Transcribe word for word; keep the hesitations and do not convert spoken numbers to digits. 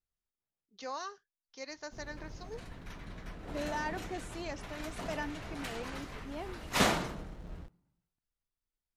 Joa, ¿quieres hacer el resumen? Claro que sí, estoy esperando que me den el tiempo.